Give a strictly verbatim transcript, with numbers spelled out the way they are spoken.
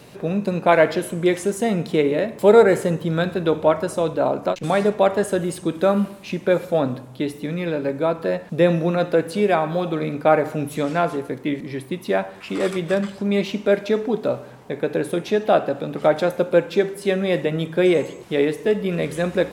punct în care acest subiect să se încheie, fără resentimente de o parte sau de alta și mai departe să discutăm și pe fond chestiunile legate de îmbunătățirea modului în care funcționează efectiv justiția și evident cum e și percepută de către societate, pentru că această percepție nu e de nicăieri. Ea este din exemple